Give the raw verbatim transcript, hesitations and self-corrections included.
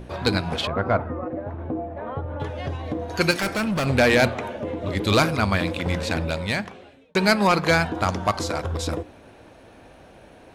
dengan masyarakat. Kedekatan Bang Dayat, begitulah nama yang kini disandangnya, dengan warga tampak saat bersama.